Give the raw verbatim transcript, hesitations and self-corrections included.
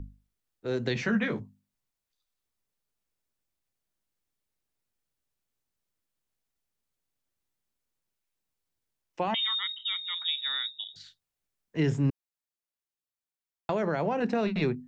Uh, they sure do. Fire is, however, I want to tell you,